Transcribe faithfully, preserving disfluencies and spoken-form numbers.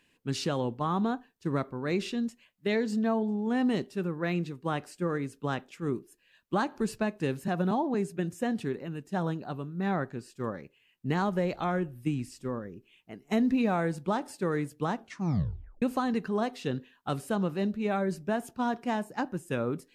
Michelle Obama to reparations, there's no limit to the range of Black stories, Black truths. Black perspectives haven't always been centered in the telling of America's story. Now they are the story. And N P R's Black Stories, Black Truths. You'll find a collection of some of N P R's best podcast episodes